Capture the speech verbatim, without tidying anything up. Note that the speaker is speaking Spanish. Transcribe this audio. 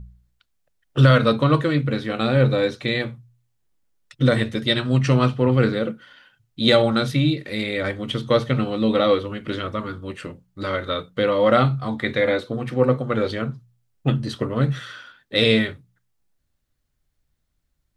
La verdad, con lo que me impresiona de verdad es que la gente tiene mucho más por ofrecer y aún así eh, hay muchas cosas que no hemos logrado. Eso me impresiona también mucho, la verdad. Pero ahora, aunque te agradezco mucho por la conversación, discúlpame, eh,